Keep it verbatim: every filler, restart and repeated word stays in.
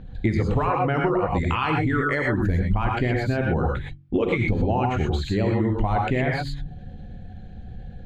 is a proud member of the I Hear Everything Podcast Network. Looking to launch or scale your podcast?